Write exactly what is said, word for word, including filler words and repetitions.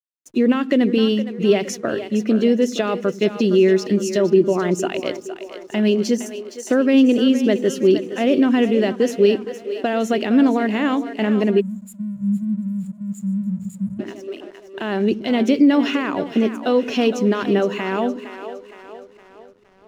You're not going to be the expert. You can do this job for fifty years and still be blindsided. I mean, just surveying an easement this week. I didn't know how to do that this week, but I was like, I'm going to learn how, and I'm going to be... Um, and I didn't know how, and it's okay to not know how.